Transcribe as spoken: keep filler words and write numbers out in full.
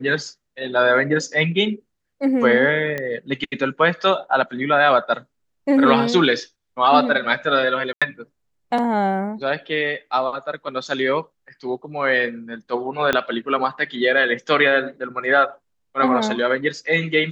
Avengers, eh, la de Avengers Endgame, Ujú, fue, le quitó el puesto a la película de Avatar, pero los ujú, azules, no Avatar, el ujú. maestro de los elementos. Tú Ajá. sabes que Avatar cuando salió estuvo como en el top uno de la película más taquillera de la historia de, de la humanidad. Bueno, cuando Ajá. salió Avengers Endgame